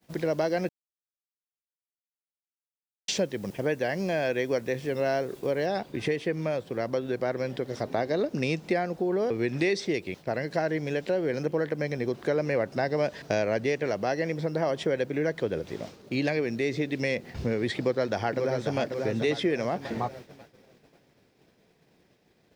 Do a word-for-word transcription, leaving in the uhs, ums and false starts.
අපිට ලබා ගන්න තිබුණා. හැබැයි දැන් රේගු අධ්‍යක්ෂ ජනරාල්වරයා විශේෂයෙන්ම සුරාබදු දෙපාර්තමේන්තුවක කතා කරලා නීත්‍යානුකූලව වෙන්දේසියකින් තරඟකාරී මිලට වෙළඳ පොළට මේක නිකුත් කළා මේ වටිනාකම රජයට ලබා ගැනීම සඳහා අවශ්‍ය වැඩපිළිවෙලක් යොදලා තියෙනවා. ඊළඟ වෙන්දේසියේදී මේ විස්කි බෝතල් දහඅට දහසම වෙන්දේසි වෙනවා.